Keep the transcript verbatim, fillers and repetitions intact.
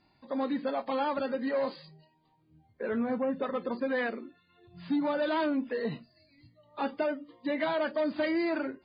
como dice la palabra de Dios, pero no he vuelto a retroceder. Sigo adelante hasta llegar a conseguir